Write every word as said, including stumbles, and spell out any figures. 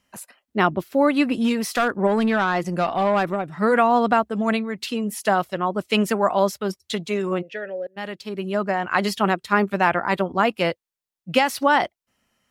Now, before you you start rolling your eyes and go, oh, I've, I've heard all about the morning routine stuff and all the things that we're all supposed to do and journal and meditate and yoga, and I just don't have time for that or I don't like it. Guess what?